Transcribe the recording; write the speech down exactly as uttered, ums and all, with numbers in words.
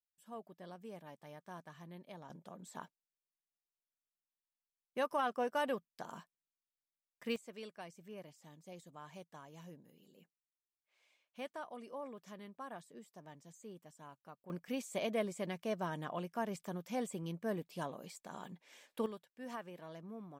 houkutella vieraita ja taata hänen elantonsa. Joko alkoi kaduttaa. Krisse vilkaisi vieressään seisovaa Hetaa ja hymyili. Heta oli ollut hänen paras ystävänsä siitä saakka, kun Krisse edellisenä keväänä oli karistanut Helsingin pölyt jaloistaan, tullut Pyhävirralle mummon